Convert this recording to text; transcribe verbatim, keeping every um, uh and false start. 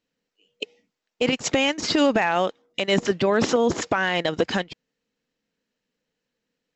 It expands to about and is the dorsal spine of the country.